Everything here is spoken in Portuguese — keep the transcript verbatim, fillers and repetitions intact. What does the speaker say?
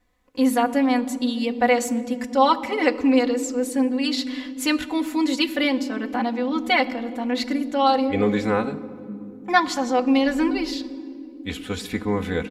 Exatamente, e aparece no TikTok a comer a sua sanduíche sempre com fundos diferentes. Ora está na biblioteca, ora está no escritório. E não diz nada? Não, está só a comer a sanduíche. E as pessoas te ficam a ver?